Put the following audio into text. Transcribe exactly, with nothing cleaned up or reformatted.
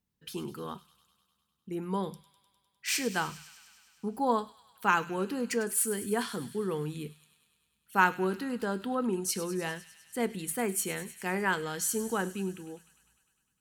品格。林梦：是的，不过法国队这次也很不容易。法国队的多名球员在比赛前感染了新冠病毒。